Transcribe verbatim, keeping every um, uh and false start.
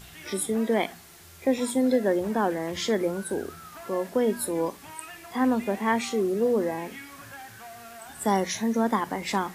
是军队，这支军队的领导人是领主和贵族，他们和他是一路人。在穿着打扮上，